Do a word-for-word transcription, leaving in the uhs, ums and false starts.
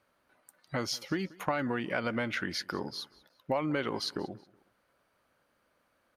It has three primary elementary schools, one middle school.